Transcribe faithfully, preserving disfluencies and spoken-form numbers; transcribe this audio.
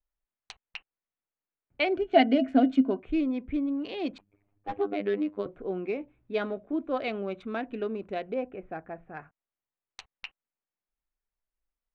En tich adek saa ochiko okinyi, piny ng'ich, kata obedo ni koth onge, yamo kutho e ng'wech mar kilomita adek e saa ka saa.